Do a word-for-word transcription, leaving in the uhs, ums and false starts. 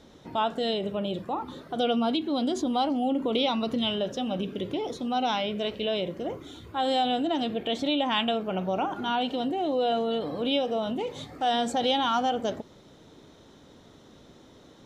பார்த்து இது பண்ணியிருக்கோம். அதோட மதிப்பு வந்து சுமார் மூணு கோடி ஐம்பத்தி நாலு லட்சம் மதிப்பு இருக்குது. சுமார் ஐந்தரை கிலோ இருக்குது. அதில் வந்து நாங்கள் இப்போ ட்ரெஷரியில் ஹேண்ட் ஓவர் பண்ண போகிறோம். நாளைக்கு வந்து உரியவங்க வந்து சரியான ஆதாரத்தை